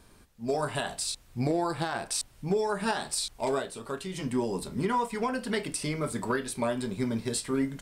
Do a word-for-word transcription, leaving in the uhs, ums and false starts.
More hats. More hats. More hats. Alright, so Cartesian dualism. You know, if you wanted to make a team of the greatest minds in human history,